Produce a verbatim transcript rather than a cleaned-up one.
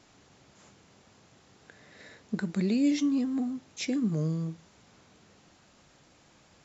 к ближнему чему